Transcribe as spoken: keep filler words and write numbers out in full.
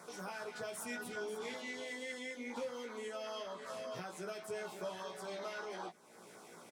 هر کسی تو این دنیا حضرت فاطمه رو